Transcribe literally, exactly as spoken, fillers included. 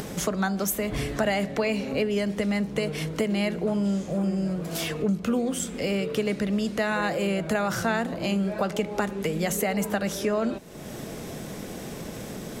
formándose para después, evidentemente, tener un, un, un plus eh, que le permita eh, trabajar en cualquier parte, ya sea en esta región.